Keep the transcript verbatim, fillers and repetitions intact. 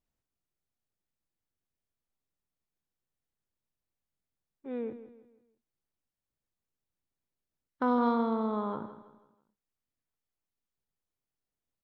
うん。ああ。